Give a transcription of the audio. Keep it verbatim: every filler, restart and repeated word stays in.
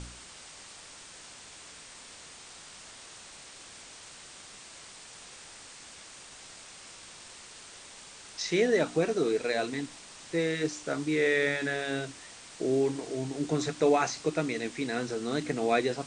Sí, de acuerdo, y realmente es también eh, un, un- un concepto básico también en finanzas, ¿no? De que no vayas a